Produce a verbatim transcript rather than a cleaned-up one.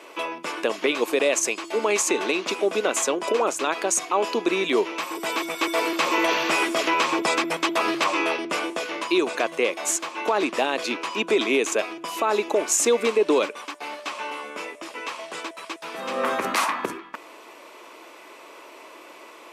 Também oferecem uma excelente combinação com as lacas alto brilho. Eucatex, qualidade e beleza. Fale com seu vendedor.